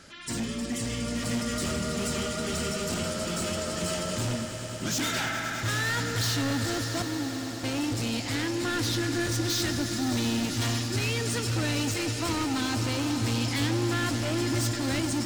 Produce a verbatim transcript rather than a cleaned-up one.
I'm a sugar bum, baby, and my sugar's the sugar for me. Means I'm crazy for my baby, and my baby's crazy